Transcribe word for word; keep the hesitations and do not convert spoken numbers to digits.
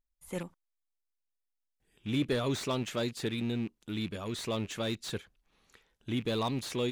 ゼロ Liebe Auslandschweizerinnen, liebe Auslandschweizer, liebe Landsleute,